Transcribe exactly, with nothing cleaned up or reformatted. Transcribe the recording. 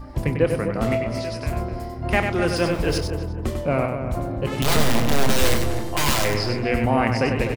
something different. I mean, it's just capitalism is uh, a demon in their eyes and their minds. They think